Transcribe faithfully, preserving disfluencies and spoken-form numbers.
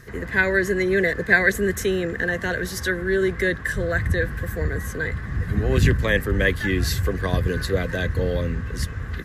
The power is in the unit, the power is in the team, and I thought it was just a really good collective performance tonight. And what was your plan for Meg Hughes from Providence, who had that goal and is